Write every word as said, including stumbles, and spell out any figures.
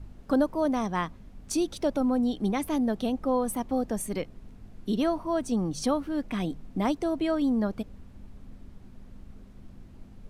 このコーナーは地域とともに皆さんの健康をサポートする医療法人消風会内藤病院の手